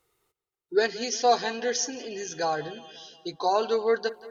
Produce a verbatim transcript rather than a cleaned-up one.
When he saw Henderson in his garden, he called over the